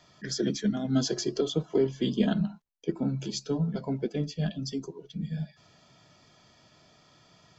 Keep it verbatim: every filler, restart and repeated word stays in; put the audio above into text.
El seleccionado más exitoso fue el fiyiano, que conquistó la competencia en cinco oportunidades.